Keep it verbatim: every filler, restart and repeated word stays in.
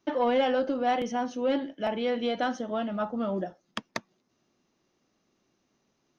Agenteak ohera lotu behar izan zuen larrialdietan zegoen emakume hura.